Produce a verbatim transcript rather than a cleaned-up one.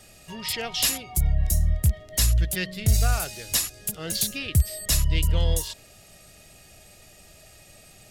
Vous cherchez peut-être une bague, un skate, des gants